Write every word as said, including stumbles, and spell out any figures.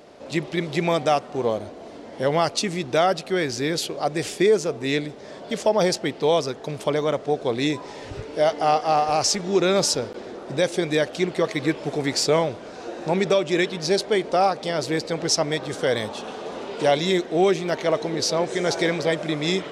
de, de mandato por hora. É uma atividade que eu exerço, a defesa dele, de forma respeitosa, como falei agora há pouco ali, a, a, a segurança de defender aquilo que eu acredito por convicção, não me dá o direito de desrespeitar quem às vezes tem um pensamento diferente. E ali, hoje, naquela comissão, o que nós queremos é imprimir